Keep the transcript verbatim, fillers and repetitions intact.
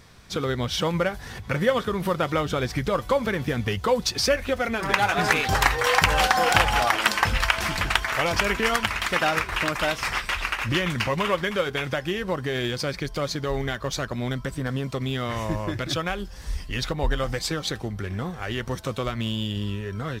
Solo vemos sombra. Recibamos con un fuerte aplauso al escritor, conferenciante y coach Sergio Fernández. Claro que sí. Hola Sergio. ¿Qué tal? ¿Cómo estás? Bien, pues muy contento de tenerte aquí porque ya sabes que esto ha sido una cosa como un empecinamiento mío personal y es como que los deseos se cumplen, ¿no? Ahí he puesto toda mi... ¿no?